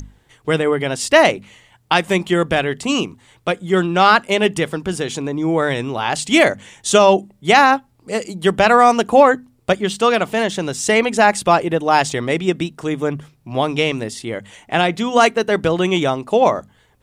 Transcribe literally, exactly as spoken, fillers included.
where they were going to stay. I think you're a better team, but you're not in a different position than you were in last year. So, yeah, you're better on the court, but you're still going to finish in the same exact spot you did last year. Maybe you beat Cleveland one game this year. And I do like that they're building a young core.